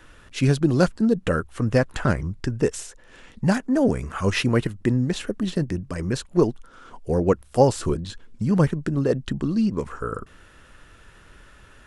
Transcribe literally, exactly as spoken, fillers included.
She has been left in the dark from that time to this, not knowing how she might have been misrepresented by Miss Gwilt, or what falsehoods you might have been led to believe of her.